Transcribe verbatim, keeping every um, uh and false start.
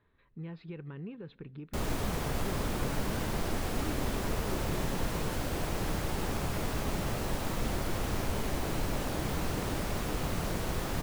μιας Γερμανίδας πριγκίπισσας